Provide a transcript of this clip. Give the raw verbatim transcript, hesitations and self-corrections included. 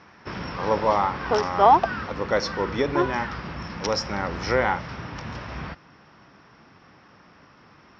Голова а, адвокатського об'єднання, власне, вже